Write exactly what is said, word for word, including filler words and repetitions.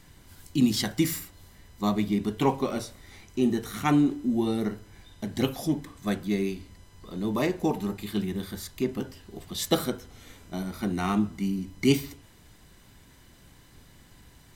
inisiatief waarby jy betrokke is, en dit gaan oor 'n drukgroep wat jy nou baie kort drukkie gelede geskep het, of gestig het, uh, genaamd die Death